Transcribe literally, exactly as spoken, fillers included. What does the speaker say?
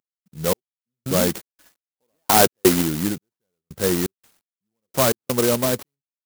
Nope. Mm-hmm. Like, I pay you. You the bitch that doesn't pay you. You want to fight somebody on my team?